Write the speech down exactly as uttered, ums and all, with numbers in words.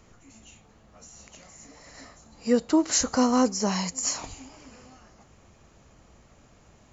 ютуб шоколад заяц